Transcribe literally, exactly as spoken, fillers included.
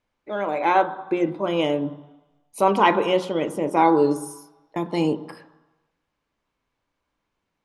Or like I've been playing some type of instrument since I was, I think,